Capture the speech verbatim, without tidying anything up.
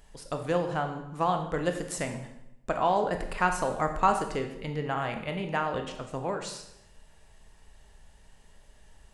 of Wilhelm von Berlifitzing, but all at the castle are positive in denying any knowledge of the horse.